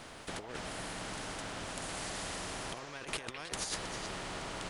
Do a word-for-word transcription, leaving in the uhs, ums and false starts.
Automatic headlights.